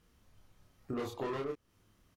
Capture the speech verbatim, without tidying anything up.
Los colores